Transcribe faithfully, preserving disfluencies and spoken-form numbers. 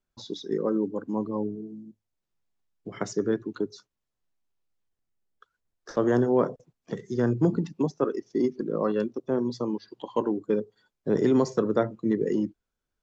تخصص اي اي وبرمجة و- وحاسبات وكده. طب يعني هو يعني ممكن تتماستر في ايه في الاي اي؟ يعني انت بتعمل مثلا مشروع تخرج وكده، يعني ايه الماستر بتاعك؟ ممكن يبقى ايه؟